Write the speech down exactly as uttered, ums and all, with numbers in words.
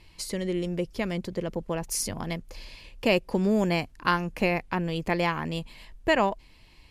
questione dell'invecchiamento della popolazione, che è comune anche a noi italiani, però